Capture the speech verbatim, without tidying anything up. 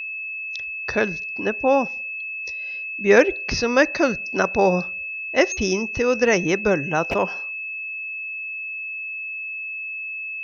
Køltne på. Bjørk som er køltna på, er fint til å dreie bølla tå.